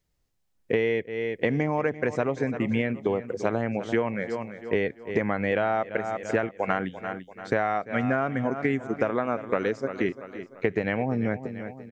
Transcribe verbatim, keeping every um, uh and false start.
Eh, es mejor expresar los sentimientos, expresar las emociones eh, de manera presencial con alguien. O sea, no hay nada mejor que disfrutar la naturaleza que, que tenemos en nuestra,